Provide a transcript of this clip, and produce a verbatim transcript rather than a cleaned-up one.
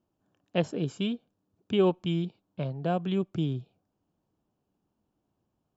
S A C P O P and W P